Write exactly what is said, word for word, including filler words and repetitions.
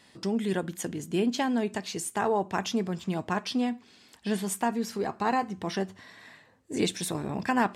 w dżungli robić sobie zdjęcia. No i tak się stało, opacznie bądź nieopatrznie, że zostawił swój aparat i poszedł zjeść przysłowiową kanapkę.